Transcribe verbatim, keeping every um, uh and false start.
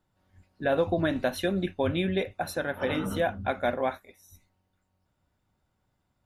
La documentación disponible hace referencia a carruajes.